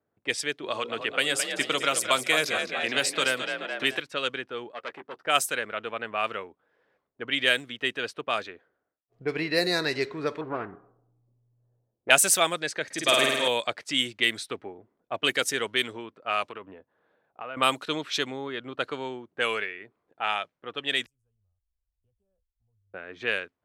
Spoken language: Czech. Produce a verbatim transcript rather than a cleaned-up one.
Ke světu a hodnotě peněz chci probrat s bankéřem, investorem, Twitter celebritou a taky podcasterem Radovanem Vávrou. Dobrý den, vítejte ve Stopáži. Dobrý den, Jane, děkuji za pozvání. Já se s váma dneska chci bavit o akcích GameStopu, aplikaci Robinhood a podobně. Ale mám k tomu všemu jednu takovou teorii a proto mě nejde, že